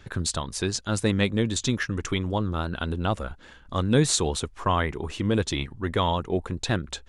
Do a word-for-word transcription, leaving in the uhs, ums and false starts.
circumstances, as they make no distinction between one man and another, are no source of pride or humility, regard or contempt,